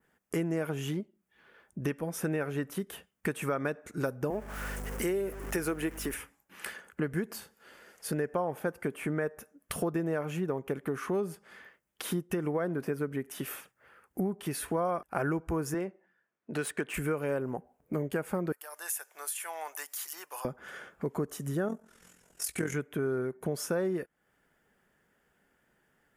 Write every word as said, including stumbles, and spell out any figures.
énergie, dépense énergétique que tu vas mettre là-dedans et tes objectifs. Le but, ce n'est pas en fait que tu mettes trop d'énergie dans quelque chose qui t'éloigne de tes objectifs ou qui soit à l'opposé de ce que tu veux réellement. Donc afin de garder cette notion d'équilibre au quotidien, ce que je te conseille,